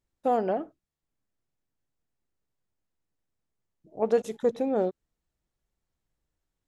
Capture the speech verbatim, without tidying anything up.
Sonra odacı kötü mü?